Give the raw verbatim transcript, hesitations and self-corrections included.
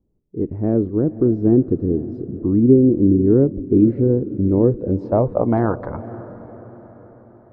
It has representatives breeding in Europe, Asia, North and South America.